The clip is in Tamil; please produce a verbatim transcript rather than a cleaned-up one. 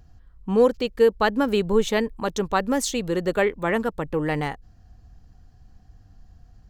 மூர்த்திக்கு பத்ம விபூஷண் மற்றும் பத்மஸ்ரீ விருதுகள் வழங்கப்பட்டுள்ளன.